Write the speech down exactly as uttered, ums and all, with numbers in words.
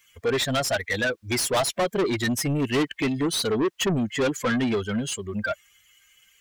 ऑपरेशनां सारकेल्या विस्वासपात्र एजन्सींनी रेट केल्ल्यो सर्वोच्च म्युच्युअल फंड येवजण्यो सोदून काड.